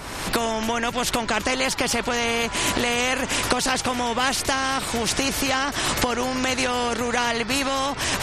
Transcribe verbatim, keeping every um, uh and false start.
Con, bueno, pues con carteles que se puede leer cosas como basta, justicia, por un medio rural vivo,